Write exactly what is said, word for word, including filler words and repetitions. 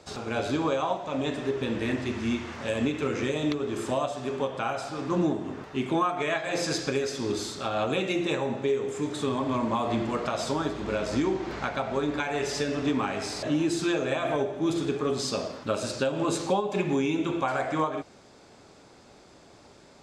O Brasil é altamente dependente de é, nitrogênio, de fósforo, de potássio do mundo. E com a guerra esses preços, além de interromper o fluxo normal de importações do Brasil, acabou encarecendo demais. E isso eleva o custo de produção. Nós estamos contribuindo para que o agricultor